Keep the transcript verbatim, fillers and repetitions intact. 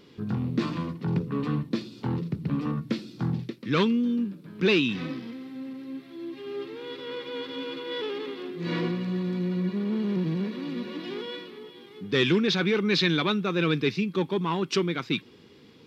Long play. De lunes a viernes en la banda de noventa y cinco coma ocho megaciclos.